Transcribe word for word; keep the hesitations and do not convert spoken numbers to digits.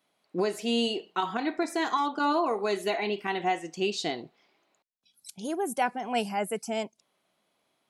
Was he one hundred percent all go, or was there any kind of hesitation? He was definitely hesitant.